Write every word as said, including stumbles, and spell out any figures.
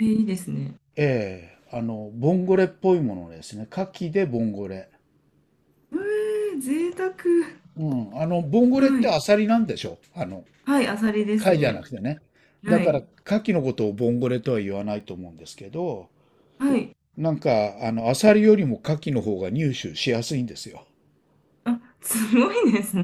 え、いいですね。ええ、あの、ボンゴレっぽいものですね。牡蠣でボンゴレ。えー、贅沢。うん。あの、ボンゴレっはい。てアサリなんでしょ？あの、はい、アサリです貝じゃなね。くてね。だから、はい。牡蠣のことをボンゴレとは言わないと思うんですけど、はい。なんか、あの、アサリよりも牡蠣の方が入手しやすいんですよ。あ、すごいですね。